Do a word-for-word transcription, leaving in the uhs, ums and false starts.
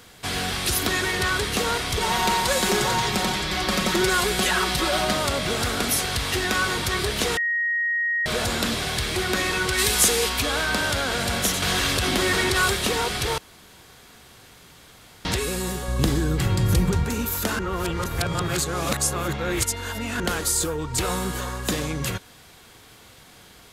So don't think